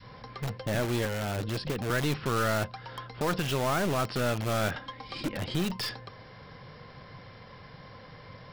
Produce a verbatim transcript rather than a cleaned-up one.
Yeah, we are uh, just getting ready for uh, fourth of July. Lots of uh, he heat